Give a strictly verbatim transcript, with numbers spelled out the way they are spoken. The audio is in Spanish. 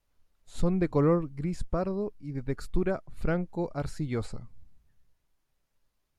Son de color gris pardo y de textura franco-arcillosa.